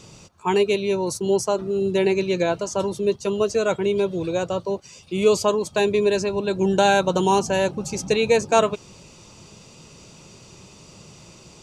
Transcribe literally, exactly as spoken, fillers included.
खाने के लिए वो समोसा देने के लिए गया था सर, उसमें चम्मच रखनी मैं भूल गया था। तो यो सर उस टाइम भी मेरे से बोले गुंडा है, बदमाश है, कुछ इस तरीके से कर